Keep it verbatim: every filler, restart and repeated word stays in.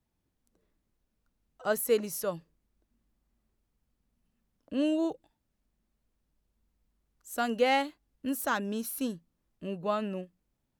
Oseliso, nwu, sange nsamisi ngwanu